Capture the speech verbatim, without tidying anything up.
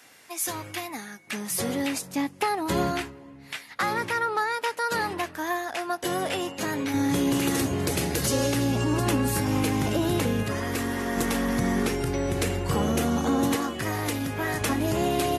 そっけなくスルーしちゃったの。あなたの前だとなんだかうまくいかない。人生は後悔ばかり。